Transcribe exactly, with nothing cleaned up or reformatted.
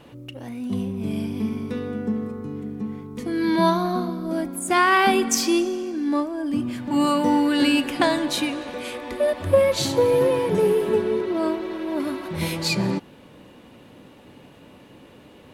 转眼吞没我在寂寞里，我无力抗拒，特别是夜里，我想